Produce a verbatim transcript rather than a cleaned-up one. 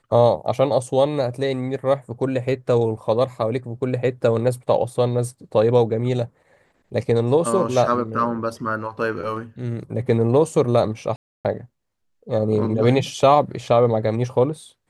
اه، عشان اسوان هتلاقي النيل رايح في كل حته والخضار حواليك في كل حته، والناس بتاع اسوان ناس طيبه وجميله. لكن الاقصر اه، لا. الشعب بتاعهم بسمع انه طيب قوي. مم. لكن الأقصر لا، مش أحسن حاجة. يعني ما بين والله. الشعب الشعب ما عجبنيش خالص.